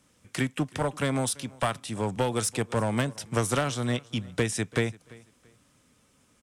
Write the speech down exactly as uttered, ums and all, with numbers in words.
Крито прокремълски партии в българския парламент, Възраждане и БСП